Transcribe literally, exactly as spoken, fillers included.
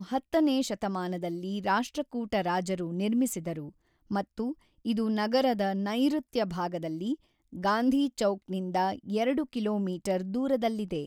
ಹತ್ತನೇ ಶತಮಾನದಲ್ಲಿ ರಾಷ್ಟ್ರಕೂಟ ರಾಜರು ನಿರ್ಮಿಸಿದರು ಮತ್ತು ಇದು ನಗರದ ನೈಋತ್ಯ ಭಾಗದಲ್ಲಿ ಗಾಂಧಿ ಚೌಕ್ ನಿಂದ ಎರಡು ಕಿಲೋಮೀಟರ್ ದೂರದಲ್ಲಿದೆ.